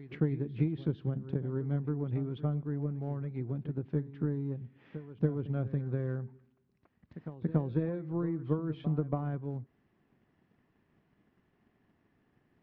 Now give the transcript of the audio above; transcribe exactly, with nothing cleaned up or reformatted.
tree that Jesus went to. Remember when he was hungry one morning, he went to the fig tree and there was nothing there. Because every verse in the Bible